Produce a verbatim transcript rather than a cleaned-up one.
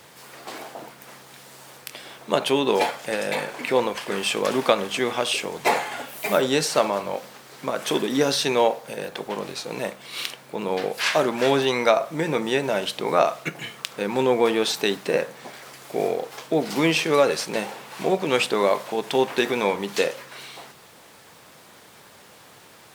まあ、ちょうど、えー、今日の福音書はルカのじゅうはち章で、まあ、イエス様の、まあ、ちょうど癒しの、えー、ところですよね。このある盲人が、目の見えない人が物乞いをしていて、こう群衆がですね、多くの人がこう通っていくのを見て、